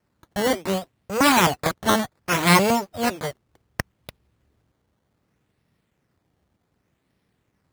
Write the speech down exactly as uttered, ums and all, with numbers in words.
Yedi Noel Otom Ahanu Yedi